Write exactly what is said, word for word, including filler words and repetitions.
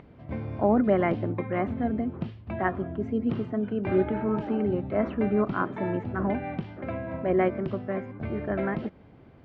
और bell icon को press कर दें ताकि किसी भी किस्म की ब्यूटीफुल सी लेटेस्ट वीडियो आपसे मिस ना हो। बेल आइकन को प्रेस करना